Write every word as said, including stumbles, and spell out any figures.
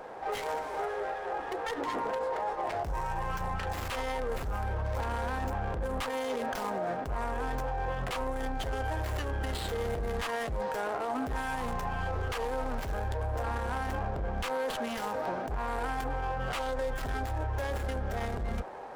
Push me off the line. All the times the best you